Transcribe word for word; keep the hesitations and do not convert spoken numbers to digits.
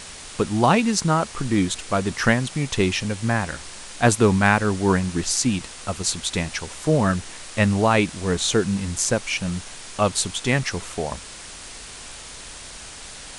But light is not produced by the transmutation of matter, as though matter were in receipt of a substantial form, and light were a certain inception of substantial form.